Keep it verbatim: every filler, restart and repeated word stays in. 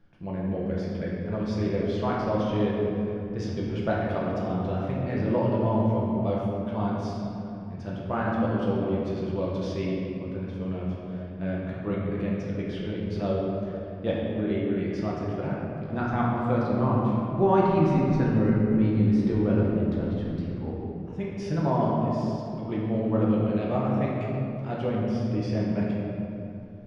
one in more basically. And obviously there were strikes last year. This has been pushed back a couple of times. And I think there's a lot of demand from both clients in terms of brands, but also audiences as well, to see what Denis Villeneuve um, can bring again to the big screen. So yeah, really, really excited for that. And that's out on the first of March. Why do you think the cinema medium is still relevant in twenty twenty-four? I think cinema is probably more relevant than ever. I think I joined D C M back in